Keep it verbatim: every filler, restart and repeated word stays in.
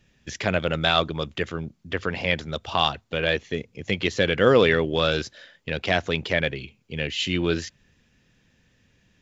is kind of an amalgam of different different hands in the pot. But I think I think you said it earlier was, you know, Kathleen Kennedy. You know, she was